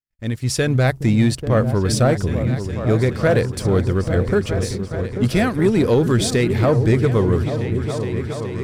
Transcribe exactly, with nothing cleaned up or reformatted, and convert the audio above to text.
And if you send back the used part for recycling, you'll get credit toward the repair purchase. You can't really overstate how big of a re-